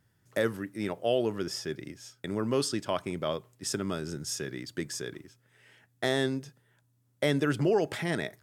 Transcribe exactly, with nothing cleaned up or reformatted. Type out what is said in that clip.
every, you know, all over the cities. And we're mostly talking about cinemas in cities, big cities. And and there's moral panic.